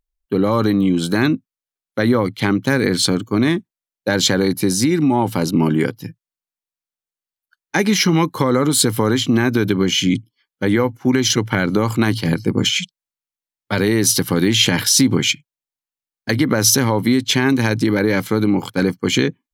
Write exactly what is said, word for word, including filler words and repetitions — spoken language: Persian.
دلار نیوزلند و یا کمتر ارسال کنه در شرایط زیر معاف از مالیاته. اگه شما کالا رو سفارش نداده باشید و یا پولش رو پرداخت نکرده باشید، برای استفاده شخصی باشه. اگه بسته حاوی چند هدیه برای افراد مختلف باشه،